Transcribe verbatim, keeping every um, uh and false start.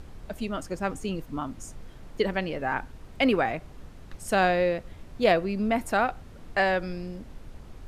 a few months ago, so I haven't seen you for months. Didn't have any of that. Anyway, so yeah, we met up. Um,